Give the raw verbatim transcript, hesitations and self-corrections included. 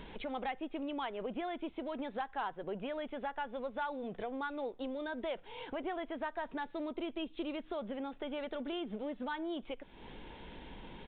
Причем, обратите внимание, вы делаете сегодня заказы, вы делаете заказы в Азаум, Травманол, Иммунодев, вы делаете заказ на сумму три тысячи девятьсот девяносто девять рублей, вы звоните...